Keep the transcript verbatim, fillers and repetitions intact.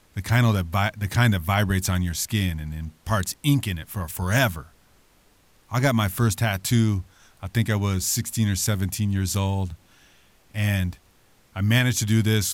the kind of that vi- the kind that vibrates on your skin and imparts ink in it for forever. I got my first tattoo, I think I was sixteen or seventeen years old, and I managed to do this